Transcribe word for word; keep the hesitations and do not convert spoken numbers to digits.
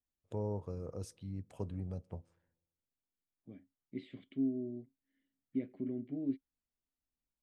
rapport euh, à ce qui est produit maintenant. Ouais. Et surtout, il y a Colombo aussi.